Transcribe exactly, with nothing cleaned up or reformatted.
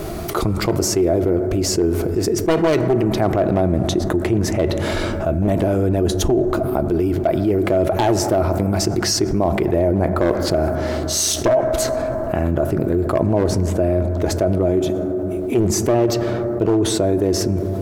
controversy over a piece of, it's, it's by the way, the Wandham Town Play at the moment. It's called King's Head uh, Meadow, and there was talk, I believe, about a year ago of Asda having a massive big supermarket there, and that got uh, stopped, and I think they've got a Morrison's there just down the road instead, but also there's some